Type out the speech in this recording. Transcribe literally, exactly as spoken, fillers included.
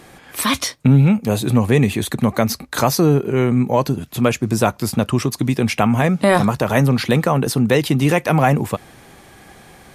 Was? Mhm, das ist noch wenig. Es gibt noch ganz krasse ähm, Orte, zum Beispiel besagtes Naturschutzgebiet in Stammheim. Ja. Da macht der Rhein so einen Schlenker und ist so ein Wäldchen direkt am Rheinufer.